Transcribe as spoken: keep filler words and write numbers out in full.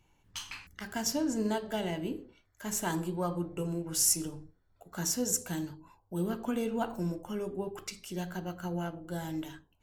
Akasozi Naggalabi kasangibwa Buddo mu Busiro. Ku kasozi kano we wakolerwa omukolo gw'okutikkira Kabaka wa Buganda.